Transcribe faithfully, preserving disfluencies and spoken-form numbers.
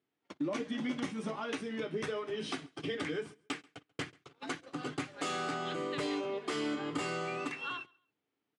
Leute, die mindestens so alt sind wie der Peter und ich, kennen das.